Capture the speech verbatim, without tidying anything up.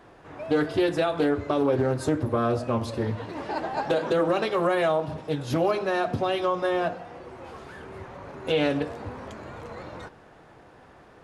There are kids out there, by the way, they're unsupervised. No, I'm just kidding. They're, they're running around, enjoying that, playing on that, and